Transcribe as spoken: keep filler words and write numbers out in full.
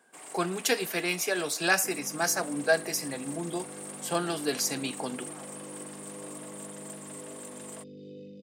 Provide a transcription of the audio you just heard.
Con mucha diferencia, los láseres más abundantes en el mundo son los del semiconductor.